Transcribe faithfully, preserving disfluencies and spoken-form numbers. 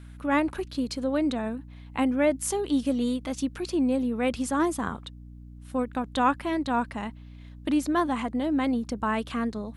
ran quickly to the window and read so eagerly that he pretty nearly read his eyes out, for it got darker and darker, but his mother had no money to buy a candle